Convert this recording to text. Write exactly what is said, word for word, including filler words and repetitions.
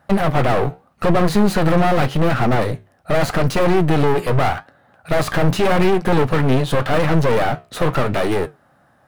आफादाव गोबांसिन सोद्रोमा लाखिनो हानाय राजखान्थियारि दोलो एबा राजखान्थियारि दोलोफोरनि जथाय हान्जाया सरकार दायो।